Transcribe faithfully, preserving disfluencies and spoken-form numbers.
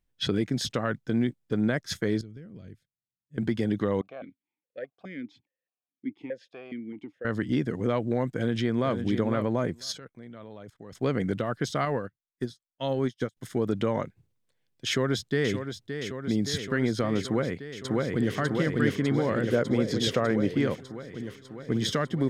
so they can start the new, the next phase of their life and begin to grow again. Like plants, we can't stay in winter forever either. Without warmth, energy, and love, energy we don't have a life. Certainly not a life worth living. The darkest hour is always just before the dawn. The shortest day, shortest day shortest means day, spring is on its way. It's way. When your heart can't break anymore, that means it's starting to heal. When you start to move